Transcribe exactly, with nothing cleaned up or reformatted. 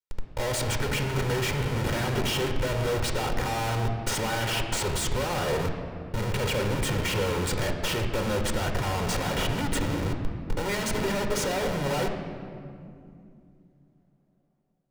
All subscription information can be found at shapedupnotes.com slash subscribe. You can catch our YouTube shows at shapedupnotes.com slash YouTube. And we ask you to help us out and like,